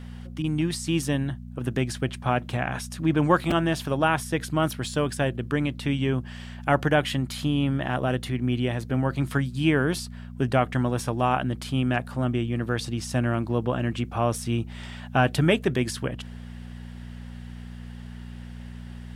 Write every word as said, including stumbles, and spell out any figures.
the new season of the Big Switch podcast. We've been working on this for the last six months. We're so excited to bring it to you. Our production team at Latitude Media has been working for years with Doctor Melissa Lott and the team at Columbia University Center on Global Energy Policy uh, to make the Big Switch.